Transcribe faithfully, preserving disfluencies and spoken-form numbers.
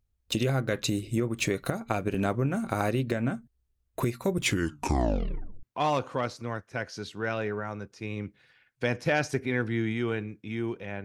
kiri hagati y'obuchweka abiri na buna aharigana kwika obuchweka. All across North Texas rally around the team. Fantastic interview, you and you and